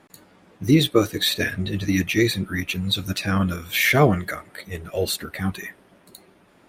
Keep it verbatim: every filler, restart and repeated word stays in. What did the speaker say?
These both extend into the adjacent regions of the town of Shawangunk in Ulster County.